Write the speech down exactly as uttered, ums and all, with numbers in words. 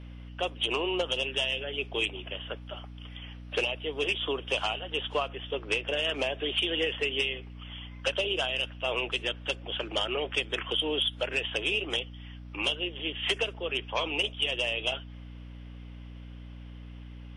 कब जुनून में बदल जाएगा ये कोई नहीं कह सकता। चुनाचे वही सूरत हाल है जिसको आप इस वक्त देख रहे हैं। मैं तो इसी वजह से ये कतई राय रखता हूं कि जब तक मुसलमानों के बिलखुसूस बर्रे सगीर में मजहबी फिक्र को रिफॉर्म नहीं किया जाएगा,